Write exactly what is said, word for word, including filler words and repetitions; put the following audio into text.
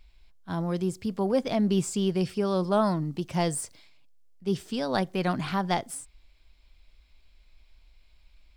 um, or these people with M B C, they feel alone because they feel like they don't have that